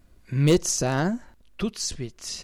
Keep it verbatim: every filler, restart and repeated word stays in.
Médecin, tout de suite.